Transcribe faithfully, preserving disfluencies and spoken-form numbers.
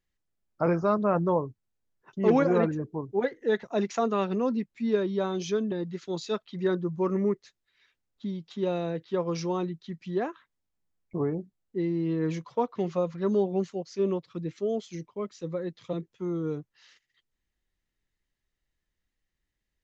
Alexandre Arnold, qui Ah oui, évolue à Alex- Liverpool. oui, avec Alexandre Arnold. Et puis, euh, il y a un jeune euh, défenseur qui vient de Bournemouth qui, qui a, qui a rejoint l'équipe hier. Oui. Et euh, je crois qu'on va vraiment renforcer notre défense. Je crois que ça va être un peu,